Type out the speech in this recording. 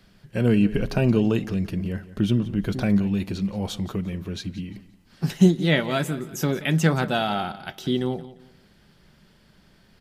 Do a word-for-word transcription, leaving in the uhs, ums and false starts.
Anyway, you put a Tangle Lake link in here, presumably because Tangle Lake is an awesome codename for a C P U. Yeah, well, so, so Intel had a, a keynote